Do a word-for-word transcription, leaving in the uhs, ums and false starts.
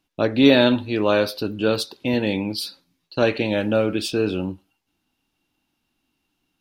Again, he lasted just innings, taking a no decision.